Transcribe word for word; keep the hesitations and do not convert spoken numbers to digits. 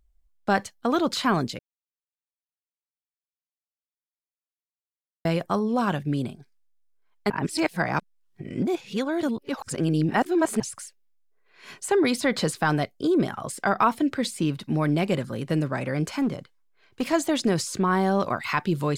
but a little challenging. A lot of meaning. And I'm Some research has found that emails are often perceived more negatively than the writer intended, because there's no smile or happy voice